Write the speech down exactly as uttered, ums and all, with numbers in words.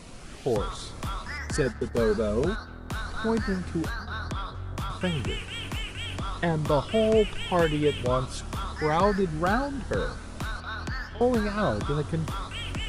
horse, said the Dodo, pointing to a finger, and the whole party at once crowded round her, calling out in a confused